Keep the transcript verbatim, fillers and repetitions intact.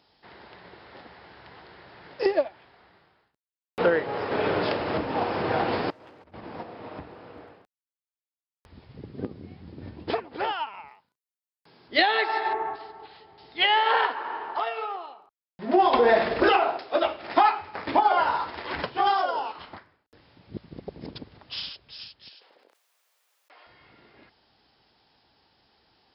Yeah. Three. Yes! Yeah! Whoa, man!